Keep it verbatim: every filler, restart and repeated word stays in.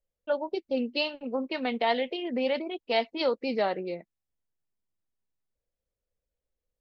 लोगों की थिंकिंग, उनकी मेंटेलिटी धीरे धीरे कैसी होती जा रही है।